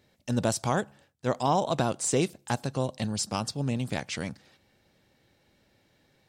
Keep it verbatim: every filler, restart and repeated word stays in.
And the best part? They're all about safe, ethical, and responsible manufacturing.